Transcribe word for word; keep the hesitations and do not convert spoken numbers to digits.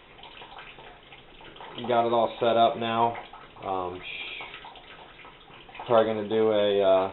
got it all set up now. Um, probably going to do a uh,